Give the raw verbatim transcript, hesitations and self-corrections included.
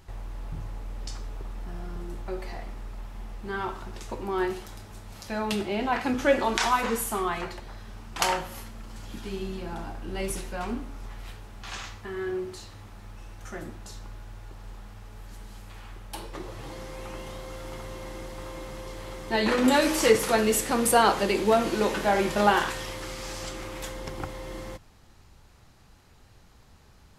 Um, okay, now I have to put my film in. I can print on either side of the uh, laser film and print. Now you'll notice when this comes out that it won't look very black.